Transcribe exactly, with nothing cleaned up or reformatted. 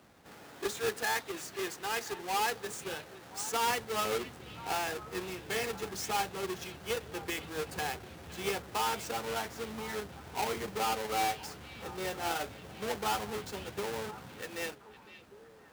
This rear tack is, is nice and wide. This is the side load, uh, and the advantage of the side load is you get the big rear tack. So you have five saddle racks in here, all your bridle racks, and then uh, more bridle hooks on the door, and then